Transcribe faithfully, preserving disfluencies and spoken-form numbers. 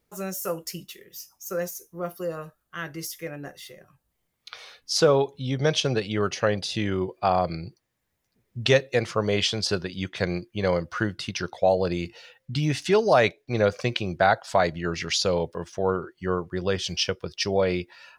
and so teachers. So that's roughly a, our district in a nutshell. So you mentioned that you were trying to um, get information so that you can, you know, improve teacher quality. Do you feel like, you know, thinking back five years or so before your relationship with Joy,